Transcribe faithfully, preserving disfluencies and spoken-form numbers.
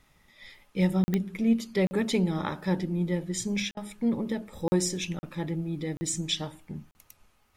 Er war Mitglied der Göttinger Akademie der Wissenschaften und der Preußischen Akademie der Wissenschaften.